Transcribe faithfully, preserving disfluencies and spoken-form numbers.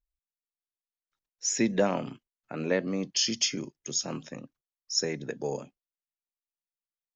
"Sit down, and let me treat you to something," said the boy.